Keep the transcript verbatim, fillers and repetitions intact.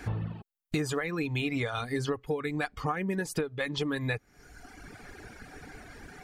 Israeli media is reporting that Prime Minister Benjamin Netanyahu